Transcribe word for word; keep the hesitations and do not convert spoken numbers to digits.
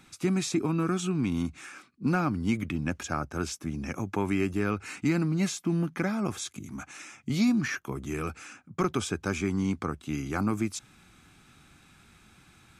S těmi si on rozumí. Nám nikdy nepřátelství neopověděl, jen městům královským. Jim škodil, proto se tažení proti Janovic